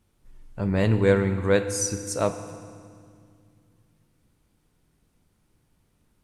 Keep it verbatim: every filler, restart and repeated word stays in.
A man wearing red sits up.